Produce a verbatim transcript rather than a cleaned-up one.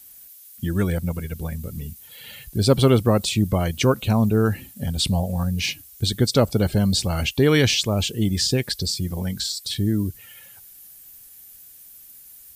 you really have nobody to blame but me. This episode is brought to you by Jort Calendar and A Small Orange. Visit goodstuff.fm slash dailyish slash 86 to see the links to